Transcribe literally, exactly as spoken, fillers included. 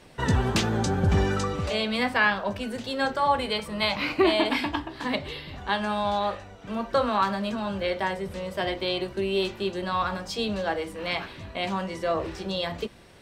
えー、皆さんお気づきの通りですね、えー、はい、あのー、最もあの日本で大切にされているクリエイティブのあのチームがですね、えー、本日をうちにやって